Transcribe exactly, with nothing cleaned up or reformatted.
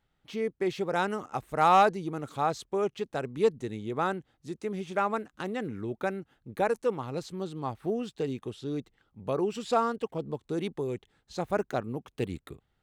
چھِ پیشورانہٕ افراد یِمَن خاص پٲٹھۍ چھِ تربیت دِنہٕ یِوان زِ تِم ہیٚچھناوَن اَنٮ۪ن لوٗکَن گَرِ تہٕ مَحلَس منٛز محفوٗظ طریقَو سۭتۍ بھروسہٕ سان تہٕ خۄد مۄختاری پٲٹھۍ سفر کرنُک طریقہٕ۔